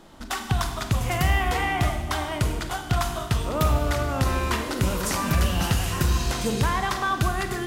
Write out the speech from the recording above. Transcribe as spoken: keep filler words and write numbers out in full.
You light up my world.